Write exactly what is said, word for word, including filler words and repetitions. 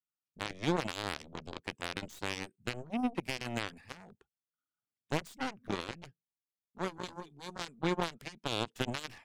Now, you and I would look at that and say, then we need to get in there and help. That's not good. We, we, we, want, we want people to not